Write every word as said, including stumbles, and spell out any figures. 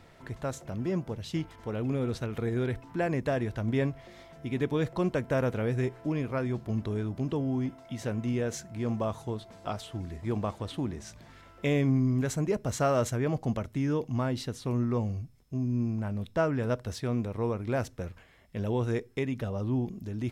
que estás también por allí, por alguno de los alrededores planetarios también, y que te podés contactar a través de uniradio punto edu punto uy y sandías guión bajos azules, guión bajo azules. En las sandías pasadas habíamos compartido My Chansons Longue, una notable adaptación de Robert Glasper, en la voz de Erykah Badu del disco